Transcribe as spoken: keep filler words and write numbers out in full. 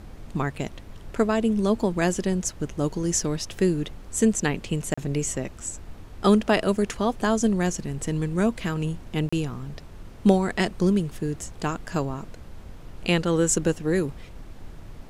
Market, providing local residents with locally sourced food since nineteen seventy-six. Owned by over twelve thousand residents in Monroe County and beyond. More at blooming foods dot coop. And Elizabeth Rue,